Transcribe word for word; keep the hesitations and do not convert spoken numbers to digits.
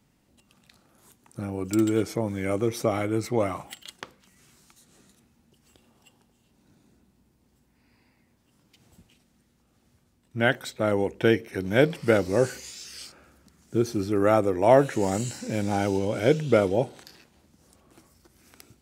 Now we'll do this on the other side as well. Next, I will take an edge beveler. This is a rather large one, and I will edge bevel